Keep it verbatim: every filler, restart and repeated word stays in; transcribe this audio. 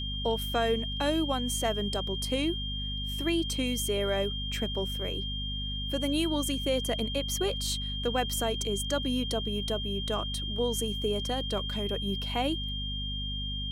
or phone oh one seven two two, three two zero, three three three. For the New Wolsey Theatre in Ipswich, the website is w w w dot wolsey theatre dot co dot u k.